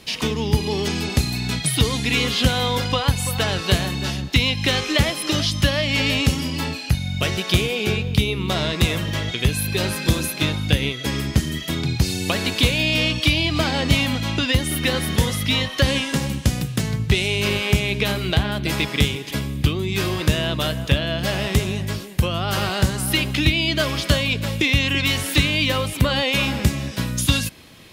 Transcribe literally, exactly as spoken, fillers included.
Rūmų sugrįžau pas tave, tik atleisk už tai. Patikėk manim, viskas bus kitaip. Patikėk manim, viskas bus kitaip. Bėga metai taip greit, tu jų nematai. Pasiklydau už tai ir visi jausmai